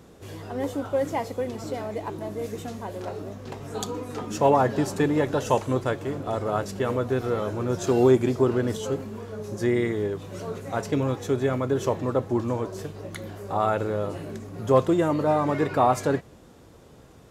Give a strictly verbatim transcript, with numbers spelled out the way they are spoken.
আমরা শুট করেছি, আশা করি নিশ্চয়ই আমাদের আপনাদের ভীষণ ভালো লাগবে। সব আর্টিস্টেরই একটা স্বপ্ন থাকে, আর আজকে আমাদের মনে হচ্ছে ও এগ্রি করবে নিশ্চয়ই যে আজকে মনে হচ্ছে যে আমাদের স্বপ্নটা পূর্ণ হচ্ছে। আর যতই আমরা আমাদের কাস্ট আর